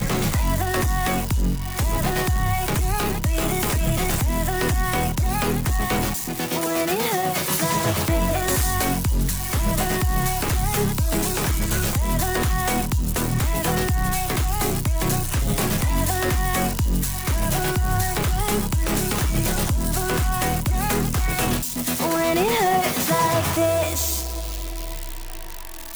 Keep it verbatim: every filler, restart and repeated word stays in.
When it hurts like this.